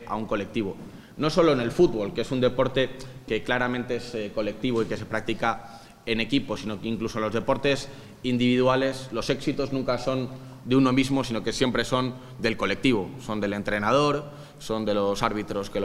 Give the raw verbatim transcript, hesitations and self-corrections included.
a un colectivo. No solo en el fútbol, que es un deporte que claramente es eh, colectivo y que se practica en equipo, sino que incluso en los deportes individuales los éxitos nunca son de uno mismo, sino que siempre son del colectivo, son del entrenador, son de los árbitros que